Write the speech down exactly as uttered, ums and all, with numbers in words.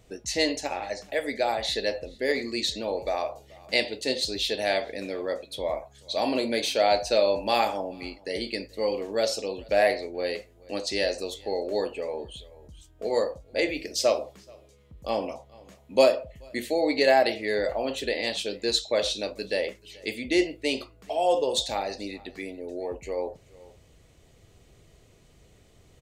the ten ties every guy should at the very least know about and potentially should have in their repertoire. So I'm gonna make sure I tell my homie that he can throw the rest of those bags away once he has those core wardrobes. Or maybe he can sell them. I don't know. But before we get out of here, I want you to answer this question of the day. If you didn't think all those ties needed to be in your wardrobe,